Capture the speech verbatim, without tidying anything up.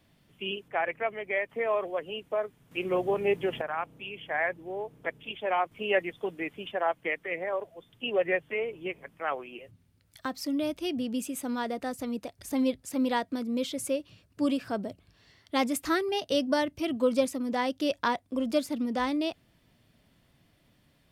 कार्यक्रम में गए थे और वहीं पर इन लोगों ने जो शराब पी, शायद वो कच्ची शराब थी या जिसको देसी शराब कहते हैं, और उसकी वजह से ये घटना हुई है। आप सुन रहे थे बीबीसी संवाददाता समीर समीरात्मज मिश्र से पूरी खबर। राजस्थान में एक बार फिर गुर्जर समुदाय के गुर्जर समुदाय ने